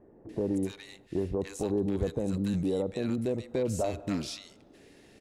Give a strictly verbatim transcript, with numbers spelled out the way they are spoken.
který je zodpovědný za ten výběr. A ten výběr se daří.